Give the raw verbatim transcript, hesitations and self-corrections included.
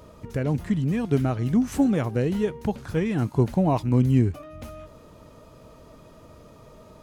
Les talents culinaires de Marie-Lou font merveille pour créer un cocon harmonieux.